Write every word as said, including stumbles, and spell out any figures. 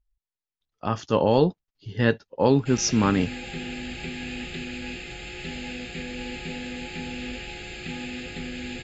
After all, he had all his money.